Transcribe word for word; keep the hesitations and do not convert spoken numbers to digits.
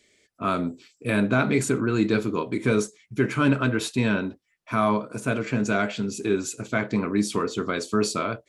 Um, and that makes it really difficult, because if you're trying to understand how a set of transactions is affecting a resource or vice versa,